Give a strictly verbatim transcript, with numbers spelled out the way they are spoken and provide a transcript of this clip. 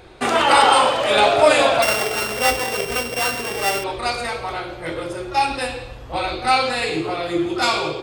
El apoyo para los candidatos del Frente Amplio por la Democracia, para el representante, para el alcalde y para el diputado.